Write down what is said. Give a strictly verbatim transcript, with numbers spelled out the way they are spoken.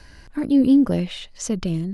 "Aren't you English?" said Dan.